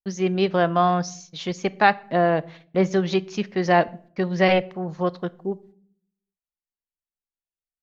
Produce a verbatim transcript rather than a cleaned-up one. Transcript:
Vous aimez vraiment, je ne sais pas, euh, les objectifs que, ça- que vous avez pour votre couple.